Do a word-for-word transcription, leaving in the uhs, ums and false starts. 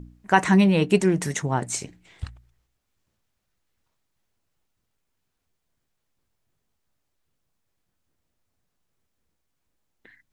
그러니까 당연히 애기들도 좋아하지.